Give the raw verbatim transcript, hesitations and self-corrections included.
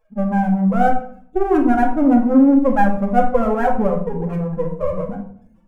به معنی این مهارت مهمی که بچه ها باید یاد بگیرن و فرصت بدن.